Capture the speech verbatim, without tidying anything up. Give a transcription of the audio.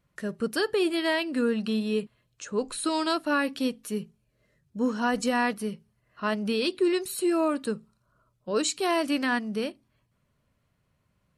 Kapıda beliren gölgeyi çok sonra fark etti. Bu Hacer'di. Hande'ye gülümsüyordu. "Hoş geldin Hande."